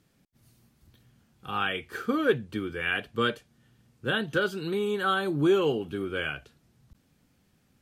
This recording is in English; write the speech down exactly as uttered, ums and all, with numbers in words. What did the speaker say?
I could do that, but that doesn't mean I will do that.